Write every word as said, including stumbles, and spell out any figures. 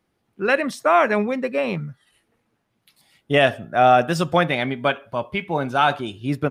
Let him start and win the game. Yeah, uh, disappointing. I mean, but but people Inzaghi, he's been